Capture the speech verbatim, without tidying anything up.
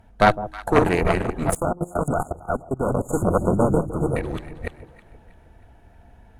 Correre il